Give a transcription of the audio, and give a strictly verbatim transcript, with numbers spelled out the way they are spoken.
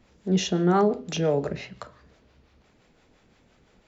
нешенал джеографик